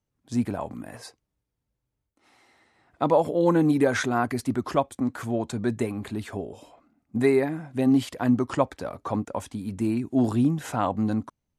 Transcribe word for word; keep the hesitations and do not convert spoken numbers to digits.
Sie glauben es. Aber auch ohne Niederschlag ist die Beklopptenquote bedenklich hoch. Wer, wenn nicht ein Bekloppter, kommt auf die Idee, urinfarbenen